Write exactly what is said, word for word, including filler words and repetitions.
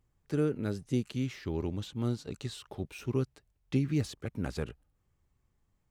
ترٛٲو نزدیٖکی show rooms منز ٲکس خوبصوٗرت ٹی وی یس پٮ۪ٹھ نظر۔